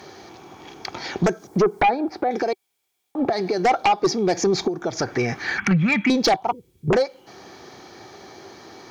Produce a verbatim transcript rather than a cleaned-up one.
But जो time spend करेंगे कम time के अंदर आप इसमें मैक्सिमम स्कोर कर सकते हैं। तो ये तीन चैप्टर बड़े